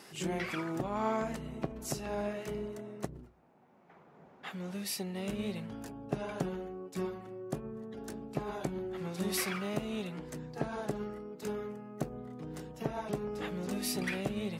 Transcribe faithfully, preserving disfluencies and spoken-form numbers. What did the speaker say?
Drink the water, I'm hallucinating, I'm hallucinating, I'm hallucinating.